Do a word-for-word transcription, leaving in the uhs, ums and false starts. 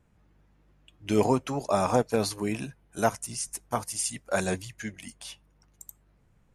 De retour à Rapperswil, l'artiste participe à la vie publique.